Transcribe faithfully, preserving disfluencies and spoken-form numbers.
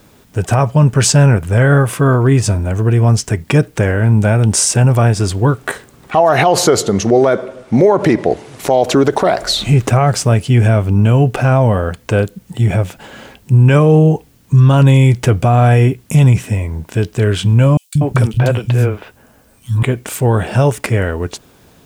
The top one percent are there for a reason. Everybody wants to get there, and that incentivizes work. How our health systems will let more people fall through the cracks. He talks like you have no power, that you have no money to buy anything, that there's no competitive market for healthcare, which